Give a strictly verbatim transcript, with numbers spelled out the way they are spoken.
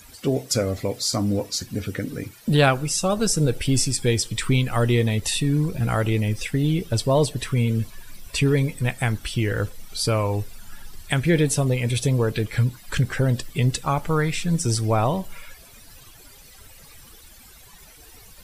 distort teraflops somewhat significantly. Yeah, we saw this in the P C space between R D N A two and R D N A three, as well as between Turing and Ampere. So Ampere did something interesting where it did con concurrent int operations as well.